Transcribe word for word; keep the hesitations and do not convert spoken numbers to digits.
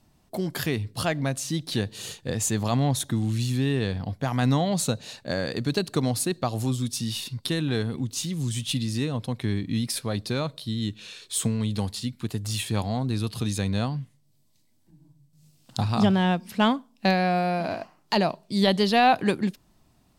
concret, pragmatique, c'est vraiment ce que vous vivez en permanence. Et peut-être commencer par vos outils. Quels outils vous utilisez en tant que U X Writer qui sont identiques, peut-être différents des autres designers? Ah ah. Il y en a plein. Euh, alors, il y a déjà... Le, le